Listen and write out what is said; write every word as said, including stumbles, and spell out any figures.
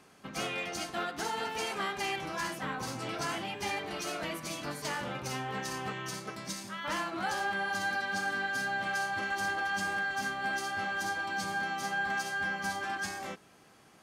De todo o firmamento, a saúde, o alimento e o espírito se alegrar. Amor.